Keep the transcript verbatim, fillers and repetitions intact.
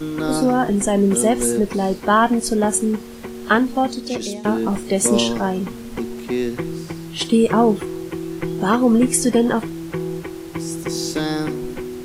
Josua in seinem Selbstmitleid baden zu lassen, antwortete er auf dessen Schrei. Steh auf, warum liegst du denn auf